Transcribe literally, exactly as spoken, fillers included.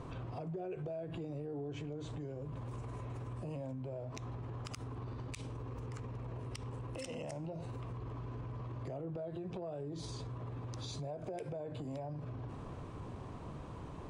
I've got it back in here where she looks good. And, uh, and got her back in place. Snap that back in.